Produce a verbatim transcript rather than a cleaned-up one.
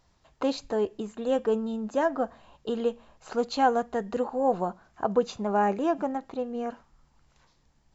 Ты что, из Лего Ниндзяго или случало-то другого, обычного Олега, например?